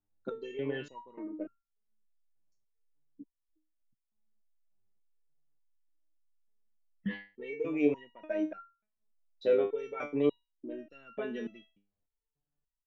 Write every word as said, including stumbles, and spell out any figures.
कब दे रही हो मेरे सौ करोड़ रुपए? नहीं दोगी, मुझे पता ही था। चलो कोई बात नहीं, मिलते हैं अपन जल्दी।